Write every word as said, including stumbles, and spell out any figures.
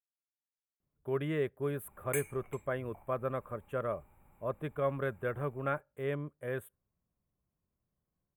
କୋଡ଼ିଏ ଏକୋଇଶ ଖରିଫ ଋତୁ ପାଇଁ ଉତ୍ପାଦନ ଖର୍ଚ୍ଚର ଅତି କମ୍ରେ ଦେଢ଼ ଗୁଣା ଏମ୍ ଏସ୍